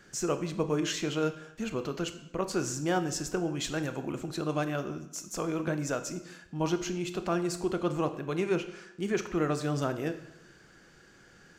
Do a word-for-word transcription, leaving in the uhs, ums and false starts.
zrobić, bo boisz się, że wiesz, bo to też proces zmiany systemu myślenia, w ogóle funkcjonowania całej organizacji może przynieść totalnie skutek odwrotny, bo nie wiesz, nie wiesz, które rozwiązanie